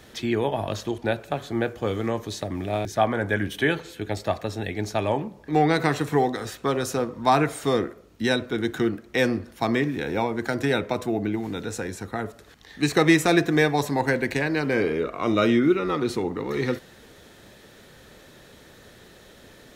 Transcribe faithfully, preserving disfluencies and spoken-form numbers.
ti år og har et stort nettverk, så vi prøver nå å få samlet sammen en del utstyr, så vi kan starte sin egen salong. Många kanske frågar, spør seg, varför hjälper vi kun en familj? Ja, vi kan inte hjälpa två miljoner, det säger sig självt. Vi ska visa lite mer vad som har skett i Kenya. Alla djuren vi såg, det var ju helt